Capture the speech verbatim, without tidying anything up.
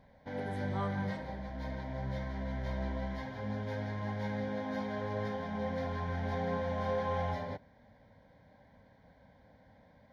It was a long night.